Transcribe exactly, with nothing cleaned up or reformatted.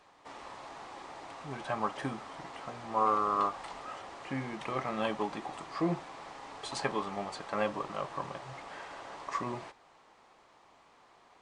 timer two. Timer two dot enabled equal to true. It's disabled at the moment, so I can enable it now for my crew.